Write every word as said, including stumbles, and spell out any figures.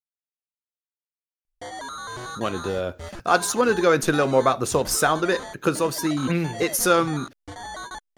Wanted to, I just wanted to go into a little more about the sort of sound of it, because obviously mm. it's um